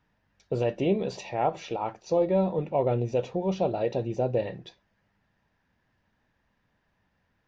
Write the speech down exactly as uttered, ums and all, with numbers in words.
Seitdem ist Herb Schlagzeuger und organisatorischer Leiter dieser Band.